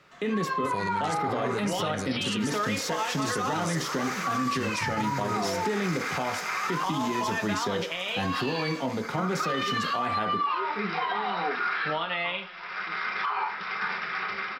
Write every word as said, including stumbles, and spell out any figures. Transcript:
In this book, I provide insight into the misconceptions surrounding strength and endurance training by distilling the past fifty years of research and drawing on the conversations I had with one A.